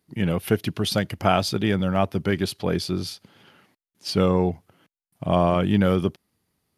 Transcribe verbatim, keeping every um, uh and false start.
you know, fifty percent capacity, and they're not the biggest places. So, uh, you know, the